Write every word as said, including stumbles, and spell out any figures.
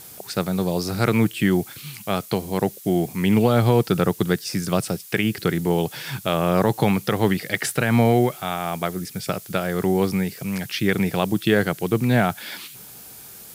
sa venoval zhrnutiu toho roku minulého, teda roku dvetisícdvadsaťtri, ktorý bol rokom trhových extrémov a bavili sme sa teda aj o rôznych čiernych labutiach a podobne a